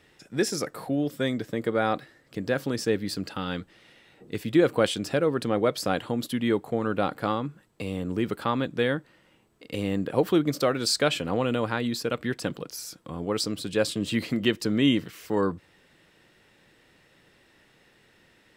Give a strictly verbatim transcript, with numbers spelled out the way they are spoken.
This is a cool thing to think about. Can definitely save you some time. If you do have questions, head over to my website, home studio corner dot com, and leave a comment there. And hopefully we can start a discussion. I want to know how you set up your templates. Uh, what are some suggestions you can give to me for